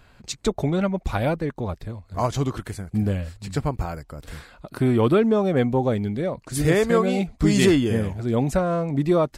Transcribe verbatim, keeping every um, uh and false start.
직접 공연을 한번 봐야 될 것 같아요. 아, 저도 그렇게 생각해요. 네. 직접 한번 봐야 될 것 같아요. 그 여덟 명의 멤버가 있는데요. 그 세 명이 브이제이예요. 네. 그래서 영상 미디어 아트